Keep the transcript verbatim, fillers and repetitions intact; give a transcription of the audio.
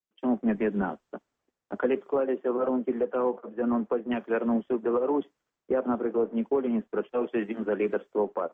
Чому б не об'єднатися? А калі б склаліся варункі для таго, каб Зянон Пазняк вярнуўся ў Беларусь, я б, напрыклад, ніколі не спрачаўся з ім за лідарства ў партыі.